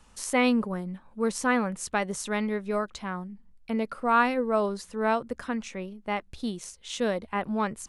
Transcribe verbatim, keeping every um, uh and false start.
Sanguine were silenced by the surrender of Yorktown, and a cry arose throughout the country that peace should at once